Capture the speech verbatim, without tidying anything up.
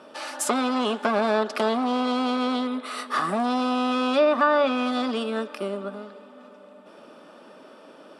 सलीपट गई हाय हाय अली अकबर।